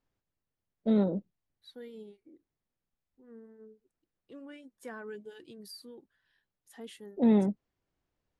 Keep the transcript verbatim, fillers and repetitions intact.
嗯所以嗯，因为家人的因素才选。嗯。